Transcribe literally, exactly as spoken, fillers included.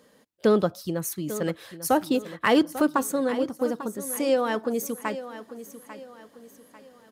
Estando aqui na Suíça, né? Só que aí foi passando, né? Muita coisa aconteceu, aí eu conheci o pai.